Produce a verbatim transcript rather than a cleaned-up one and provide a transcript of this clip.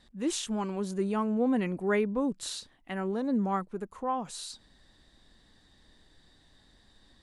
This one was the young woman in gray boots and a linen marked with a cross.